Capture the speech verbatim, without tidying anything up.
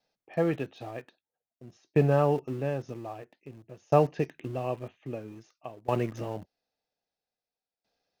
Peridotite and spinel lherzolite in basaltic lava flows are one example.